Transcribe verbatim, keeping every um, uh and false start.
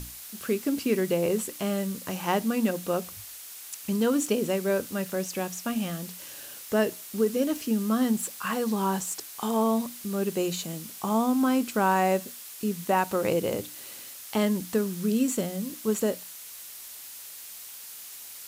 pre-computer days, and I had my notebook. In those days, I wrote my first drafts by hand, but within a few months, I lost all motivation. All my drive evaporated. And the reason was that